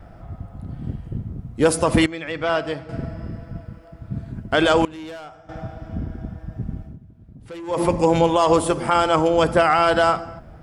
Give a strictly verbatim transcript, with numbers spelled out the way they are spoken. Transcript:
يصطفي من عباده الأولياء فيوفقهم الله سبحانه وتعالى